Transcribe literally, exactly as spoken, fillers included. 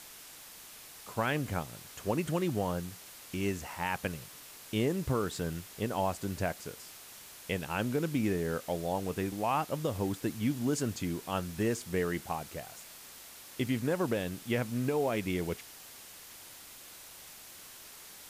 CrimeCon twenty twenty-one is happening in person in Austin, Texas. And I'm going to be there along with a lot of the hosts that you've listened to on this very podcast. If you've never been, you have no idea what